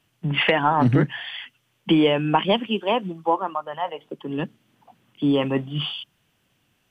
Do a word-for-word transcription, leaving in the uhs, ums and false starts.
différent un mm-hmm. peu. Puis euh, Marie-Ève Rivray est venue me voir à un moment donné avec cette tune-là. Puis elle m'a dit